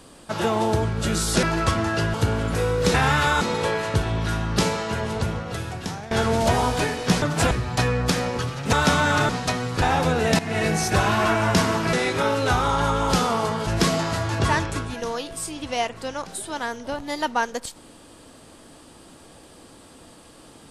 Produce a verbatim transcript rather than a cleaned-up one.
Don't you say now and walk my traveling starting along. Tanti di noi si divertono suonando nella banda cittadina.